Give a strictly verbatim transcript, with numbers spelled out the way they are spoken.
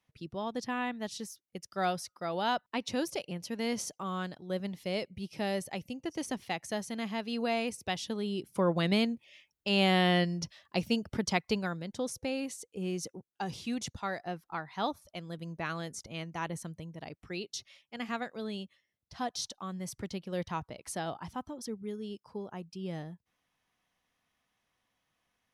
people all the time. That's just, it's gross. Grow up. I chose to answer this on Live and Fit because I think that this affects us in a heavy way, especially for women. And I think protecting our mental space is a huge part of our health and living balanced. And that is something that I preach. And I haven't really touched on this particular topic. So I thought that was a really cool idea.